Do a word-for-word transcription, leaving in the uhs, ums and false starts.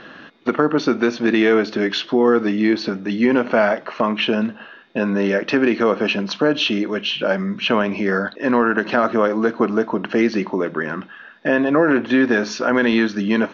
The purpose of this video is to explore the use of the UniFact function in the activity coefficient spreadsheet, which I'm showing here, in order to calculate liquid-liquid phase equilibrium. And in order to do this, I'm going to use the UniFact